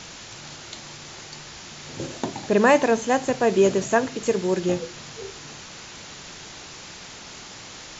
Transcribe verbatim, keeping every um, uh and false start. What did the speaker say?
Прямая трансляция победы в Санкт-Петербурге.